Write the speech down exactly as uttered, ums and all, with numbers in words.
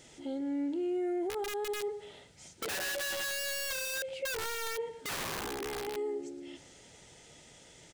anyone stay honest.